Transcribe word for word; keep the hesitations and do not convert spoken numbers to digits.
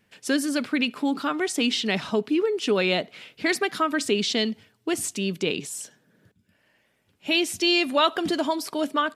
So this is a pretty cool conversation. I hope you enjoy it. Here's my conversation with Steve Deace. Hey, Steve, welcome to the Homeschool with Mach